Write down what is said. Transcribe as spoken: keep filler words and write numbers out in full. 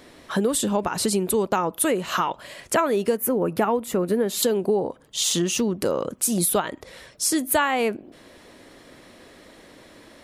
很多时候把事情做到最好，这样的一个自我要求真的胜过时数的计算，是在